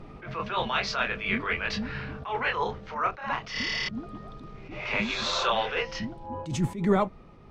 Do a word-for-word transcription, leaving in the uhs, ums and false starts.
To fulfill my side of the agreement, a riddle for a bat. Can you solve it? Did you figure out